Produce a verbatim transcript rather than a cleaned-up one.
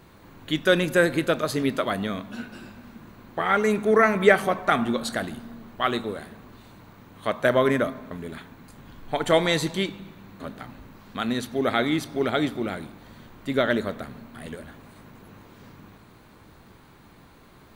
Kita ni kita, kita tak sempat minta banyak. Paling kurang biar khatam juga sekali. Paling kurang. Khatam baru ni tak? Alhamdulillah. Hak comel sikit, khatam. Maknanya sepuluh hari, sepuluh hari, sepuluh hari. Tiga kali khatam. Ha, eloklah.